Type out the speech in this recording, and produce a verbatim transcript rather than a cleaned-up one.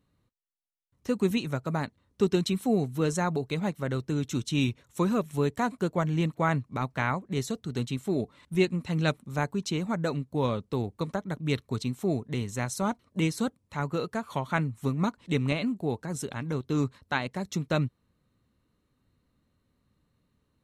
Thưa quý vị và các bạn, Thủ tướng Chính phủ vừa giao Bộ Kế hoạch và Đầu tư chủ trì phối hợp với các cơ quan liên quan báo cáo đề xuất Thủ tướng Chính phủ việc thành lập và quy chế hoạt động của tổ công tác đặc biệt của Chính phủ để rà soát, đề xuất, tháo gỡ các khó khăn, vướng mắc, điểm nghẽn của các dự án đầu tư tại các trung tâm,